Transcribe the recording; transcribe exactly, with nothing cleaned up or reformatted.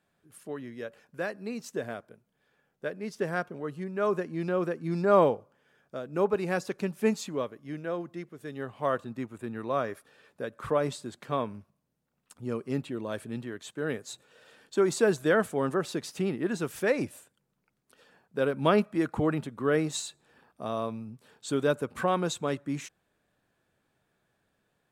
for you yet. That needs to happen. That needs to happen where you know that you know that you know. Uh, nobody has to convince you of it. You know deep within your heart and deep within your life that Christ has come, you know, into your life and into your experience. So he says, therefore, in verse sixteen, it is of faith that it might be according to grace, um, so that the promise might be